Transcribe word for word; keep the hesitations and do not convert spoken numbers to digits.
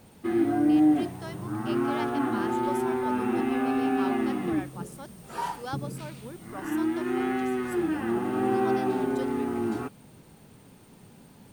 নেতৃত্বই মোক একেৰাহে পাঁচ বছৰ পদোন্নতিৰ বাবে আওকাণ কৰাৰ পাছত যোৱা বছৰ মোৰ প্ৰচণ্ড খং উঠিছিল যদিও কোনোমতে ধৈৰ্য ধৰি ৰাখিলোঁ।